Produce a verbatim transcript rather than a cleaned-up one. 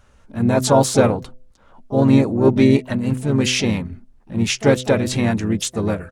And that's all settled. Only it will be an infamous shame." And he stretched out his hand to reach the letter.